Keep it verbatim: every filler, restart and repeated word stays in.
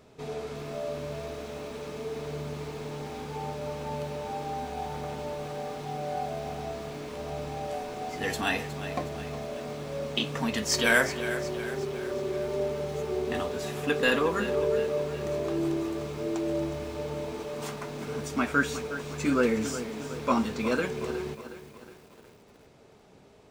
See, there's my, my, my eight-pointed star. And I'll just flip that over. That's my first two layers bonded together.